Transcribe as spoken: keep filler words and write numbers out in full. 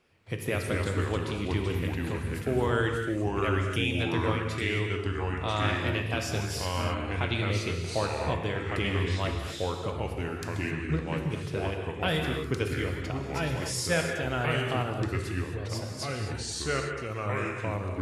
It's the aspect of what do you do with it going forward, with every game that they're going to, uh, and in essence, uh, how do you make it part of their daily life? Of their daily life. With a few other topics. I accept and I honor the I accept and I honor